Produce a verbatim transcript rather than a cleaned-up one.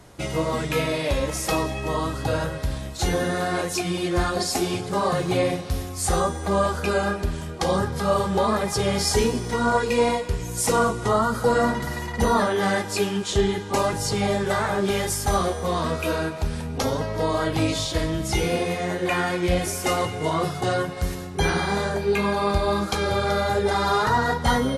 陀耶娑婆诃，遮吉老悉陀耶娑婆诃，波陀摩揭悉陀耶娑婆诃，摩拉紧持波切拉耶娑婆诃，摩婆利胜揭拉耶娑婆诃，南无喝啦怛